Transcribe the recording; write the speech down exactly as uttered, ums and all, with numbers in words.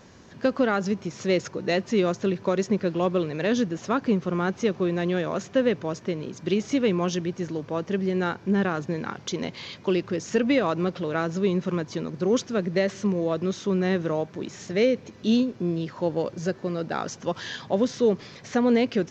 Kako razviti svest kod dece i ostalih korisnika globalne mreže da svaka informacija koju na njoj ostave postaje neizbrisiva i može biti zloupotrebljena na razne načine? Koliko je Srbija odmakla u razvoju informacionog društva, gde smo u odnosu na Evropu i svet i njihovo zakonodavstvo? Ovo su samo neke od